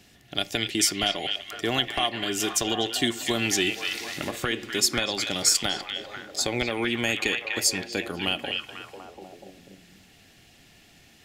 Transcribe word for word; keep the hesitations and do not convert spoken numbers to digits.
and a thin piece of metal. The only problem is it's a little too flimsy, and I'm afraid that this metal is going to snap. So I'm going to remake it with some thicker metal.